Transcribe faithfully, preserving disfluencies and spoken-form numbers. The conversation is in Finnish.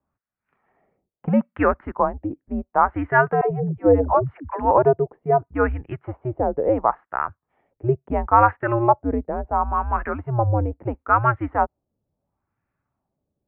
Klikkiotsikointi viittaa sisältöihin, joiden otsikko luo odotuksia, joihin itse sisältö ei vastaa. Klikkien kalastelulla pyritään saamaan mahdollisimman moni klikkaamaan sisältöä.